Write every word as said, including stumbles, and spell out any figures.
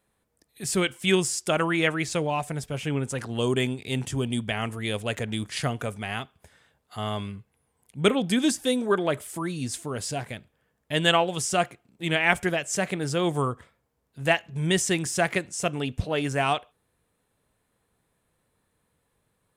so it feels stuttery every so often, especially when it's like loading into a new boundary of like a new chunk of map. Um, but it'll do this thing where it'll like freeze for a second. And then all of a sudden, you know, after that second is over, that missing second suddenly plays out